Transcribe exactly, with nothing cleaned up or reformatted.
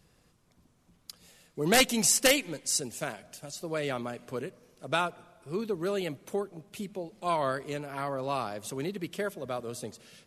We're making statements, in fact, that's the way I might put it, about who the really important people are in our lives. So we need to be careful about those things.